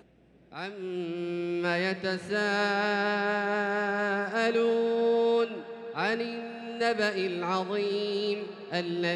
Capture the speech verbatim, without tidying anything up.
عما يتساءلون عن النبأ العظيم